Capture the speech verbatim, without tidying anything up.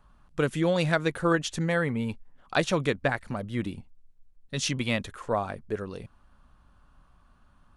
But if you only have the courage to marry me, I shall get back my beauty." And she began to cry bitterly.